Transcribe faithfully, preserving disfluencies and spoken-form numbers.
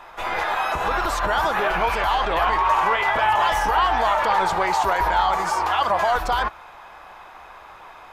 Look at the scrambling here, Jose Aldo. Yeah, I mean, great balance. Brown locked on his waist right now, and he's having a hard time.